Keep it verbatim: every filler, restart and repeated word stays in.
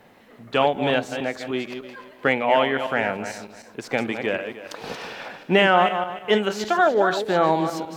Don't miss next week. Bring all your friends. It's going to be good. Now, in the Star Wars films,